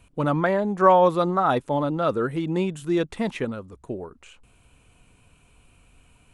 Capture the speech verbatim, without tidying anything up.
When a man draws a knife on another, he needs the attention of the courts.